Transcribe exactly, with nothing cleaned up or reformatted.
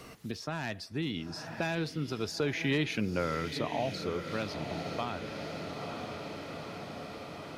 Besides these, thousands of association nerves are also present in the body.